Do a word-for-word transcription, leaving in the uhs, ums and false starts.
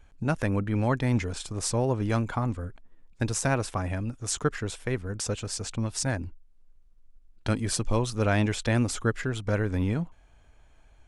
Nothing would be more dangerous to the soul of a young convert than to satisfy him that the Scriptures favored such a system of sin. Don't you suppose that I understand the Scriptures better than you?